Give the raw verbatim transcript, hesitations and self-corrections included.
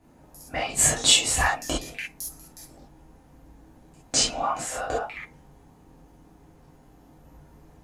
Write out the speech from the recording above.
每次取三题，金黄色的。